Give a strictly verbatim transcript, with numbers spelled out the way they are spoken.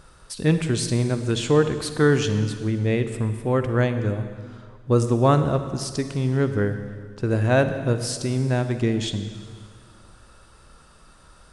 It's interesting, of the short excursions we made from Fort Wrangell was the one up the Sticking River to the head of steam navigation.